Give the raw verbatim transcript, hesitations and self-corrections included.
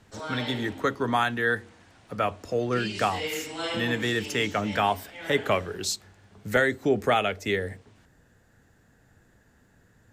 I'm going to give you a quick reminder about Polar Golf, an innovative take on golf head covers. Very cool product here.